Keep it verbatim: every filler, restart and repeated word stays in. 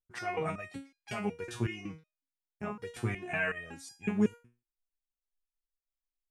travel, and they could travel between, you know, between areas, you know, with